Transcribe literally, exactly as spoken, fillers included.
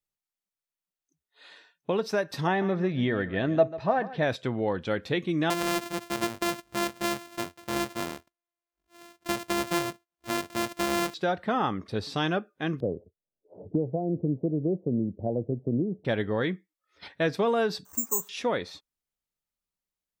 Well, it's that time of the year again. The Podcast Awards are taking now... dot com to sign up and vote. You'll find Consider This in the Politics and News category, as well as People's Choice.